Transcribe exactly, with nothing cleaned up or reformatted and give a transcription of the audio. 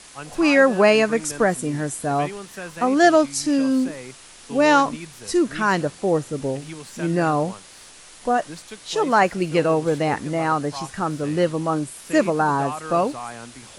queer way of expressing herself, a little too, well, too kind of forcible, you know. But she'll likely get over that now that she's come to live among civilized folks.